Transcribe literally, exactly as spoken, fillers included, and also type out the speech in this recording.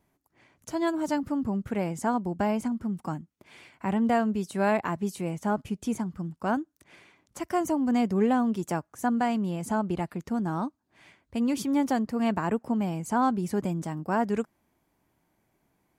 천연 화장품 봉프레에서 모바일 상품권, 아름다운 비주얼 아비주에서 뷰티 상품권, 착한 성분의 놀라운 기적 썬바이미에서 미라클 토너, 백육십 년 전통의 마루코메에서 미소된장과 누룩